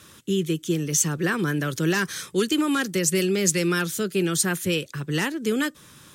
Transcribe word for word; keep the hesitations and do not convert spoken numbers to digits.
Y de quien les habla, Amanda Ortolá, último martes del mes de marzo, que nos hace hablar de una